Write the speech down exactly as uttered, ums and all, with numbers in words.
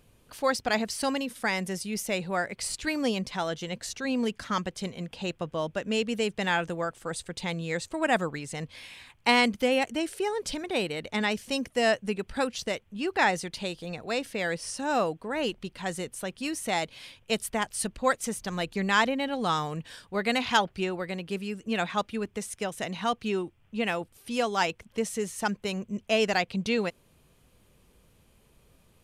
Force, but I have so many friends, as you say, who are extremely intelligent, extremely competent and capable, but maybe they've been out of the workforce for ten years for whatever reason, and they they feel intimidated. And I think the the approach that you guys are taking at Wayfair is so great because it's, like you said, it's that support system. Like, you're not in it alone. We're going to help you. We're going to give you, you know, help you with this skill set and help you, you know, feel like this is something, A, that I can do.